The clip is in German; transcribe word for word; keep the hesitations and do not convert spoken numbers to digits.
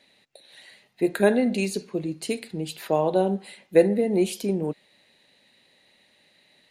Wir können diese Politik nicht fordern, wenn wir nicht die notwendigen